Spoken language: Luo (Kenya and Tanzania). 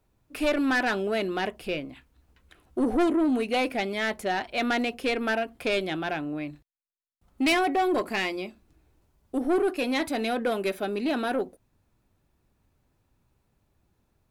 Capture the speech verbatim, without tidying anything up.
Ker mar ang'wen mar Kenya. Uhuru Muigai Kenyatta emane ker mar Kenya mar ang'wen. Ne odongo kanye? Uhuru Kenyatta ne odongo e familia mar